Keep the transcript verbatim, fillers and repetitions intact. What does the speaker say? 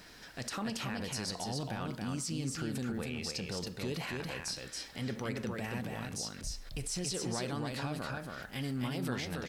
Atomic, Atomic Habits, Habits is all about, all about easy and proven, proven ways, ways to build, to build good, good habits, habits and to break, and to the, break bad the bad ones. ones. It says it, it, says right, it on right on the cover, and in and my in version, my version